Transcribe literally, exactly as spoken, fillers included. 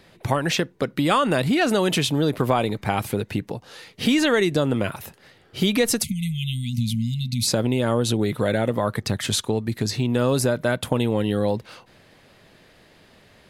partnership. But beyond that, he has no interest in really providing a path for the people. He's already done the math. He gets a twenty-one-year-old who's willing to do seventy hours a week right out of architecture school because he knows that that twenty-one-year-old